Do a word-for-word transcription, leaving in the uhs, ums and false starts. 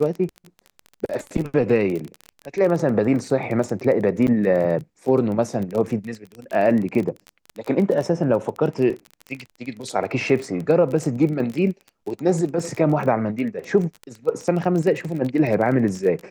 دلوقتي بقى في بدايل. هتلاقي مثلا بديل صحي، مثلا تلاقي بديل آه، فرن مثلا اللي هو فيه نسبه دهون اقل كده. لكن انت اساسا لو فكرت تيجي تيجي تبص على كيس شيبسي، جرب بس تجيب منديل وتنزل بس كام واحده على المنديل ده، شوف اسبوع- استنى خمس دقايق، شوف المنديل هيبقى عامل ازاي.